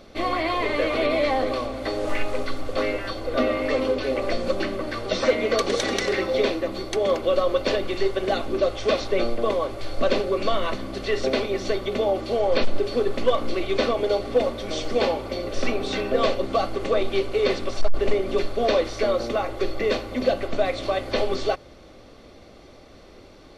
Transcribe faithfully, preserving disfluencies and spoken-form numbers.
But I'ma tell you, living life without trust ain't fun. But who am I to disagree and say you're all wrong? To put it bluntly, you're coming on far too strong. It seems you know about the way it is, but something in your voice sounds like a dip. You got the facts right, almost like